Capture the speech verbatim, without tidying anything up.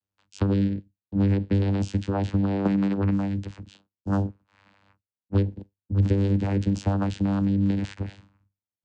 So we, we'd be in a situation where we would have made a difference. Well, we, we do engage in Salvation Army ministry.